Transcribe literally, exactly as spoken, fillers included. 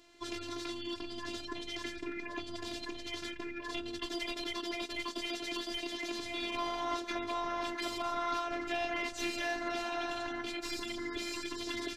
Come on, come on, come on, get it together.